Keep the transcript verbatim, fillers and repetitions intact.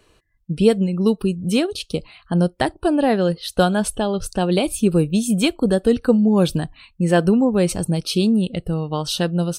Бедной глупой девочке оно так понравилось, что она стала вставлять его везде, куда только можно, не задумываясь о значении этого волшебного